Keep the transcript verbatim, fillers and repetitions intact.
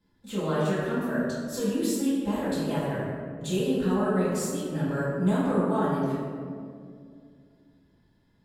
Visualize your comfort so you sleep better together. J D Power ranks Sleep Number number one in